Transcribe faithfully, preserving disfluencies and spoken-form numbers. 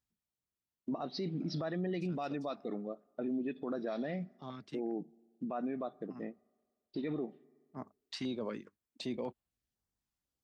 आपसे इस बारे में लेकिन अच्छा बाद अच्छा में अच्छा। बात करूंगा। अभी मुझे थोड़ा जाना है, हाँ तो ठीक। बाद में बात करते हाँ हैं। ठीक है ब्रो। हाँ ठीक है भाई। ठीक है।